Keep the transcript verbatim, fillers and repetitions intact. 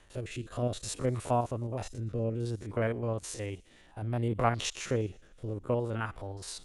so she caused to spring forth on the western borders of the great world sea, a many-branched tree full of golden apples.